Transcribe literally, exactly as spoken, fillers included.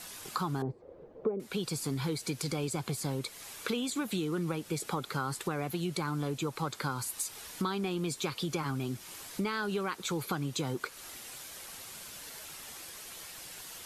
Commerce. Brent Peterson hosted today's episode. Please review and rate this podcast wherever you download your podcasts. My name is Jackie Downing. Now your actual funny joke.